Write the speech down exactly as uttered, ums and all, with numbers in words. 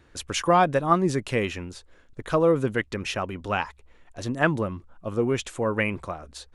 It is prescribed that on these occasions the color of the victim shall be black, as an emblem of the wished-for rain clouds.